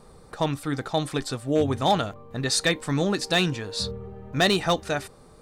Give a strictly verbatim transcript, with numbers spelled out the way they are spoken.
come through the conflicts of war with honor and escape from all its dangers. Many help their